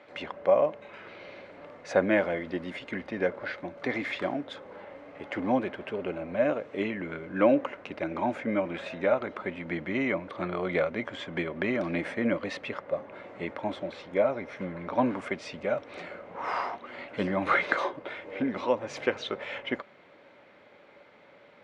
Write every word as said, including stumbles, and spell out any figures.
respire pas. Sa mère a eu des difficultés d'accouchement terrifiantes. Et tout le monde est autour de la mère. Et le, l'oncle, qui est un grand fumeur de cigares, est près du bébé, est en train de regarder que ce bébé, en effet, ne respire pas. Et il prend son cigare, il fume une grande bouffée de cigare, et lui envoie une grande, une grande aspiration.